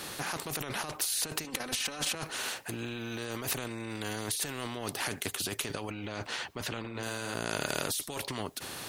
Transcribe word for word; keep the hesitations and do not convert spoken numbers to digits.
حط مثلا حط سيتنج على الشاشة مثلا سينما مود حقك زي كذا، ولا مثلا سبورت مود،